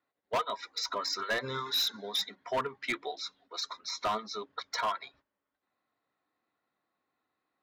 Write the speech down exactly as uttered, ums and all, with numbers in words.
One of Scarsellino's most important pupils was Costanzo Cattani.